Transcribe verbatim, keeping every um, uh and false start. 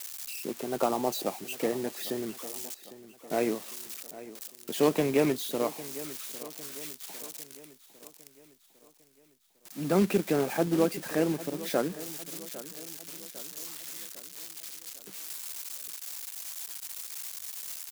كأنك على مسرح مش كأنك في سينما. ايوه بس هو كان جامد الصراحة. دانكر كان لحد دلوقتي تخيل ما اتفرجتش عليه.